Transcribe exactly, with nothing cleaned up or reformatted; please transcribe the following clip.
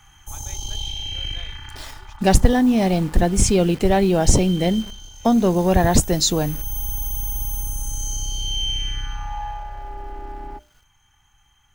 Gaztelaniaren tradizio literarioa zein den, ondo gogorarazten zuen.